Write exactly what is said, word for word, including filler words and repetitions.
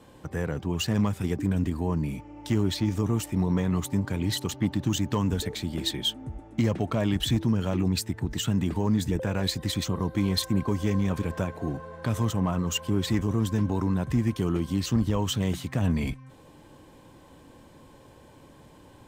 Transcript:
Ο πατέρα του ως έμαθε για την Αντιγόνη, και ο Ισίδωρος θυμωμένος την καλεί στο σπίτι του ζητώντας εξηγήσεις. Η αποκάλυψη του μεγάλου μυστικού της Αντιγόνης διαταράσσει τις ισορροπίες στην οικογένεια Βρετάκου, καθώς ο Μάνος και ο Ισίδωρος δεν μπορούν να τη δικαιολογήσουν για όσα έχει κάνει.